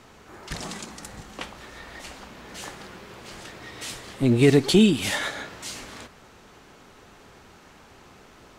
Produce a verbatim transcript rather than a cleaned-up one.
and get a key.